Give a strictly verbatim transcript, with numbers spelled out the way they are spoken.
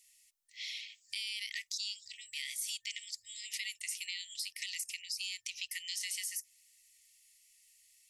Eh, aquí en Colombia sí tenemos como diferentes géneros musicales que nos identifican. No sé si has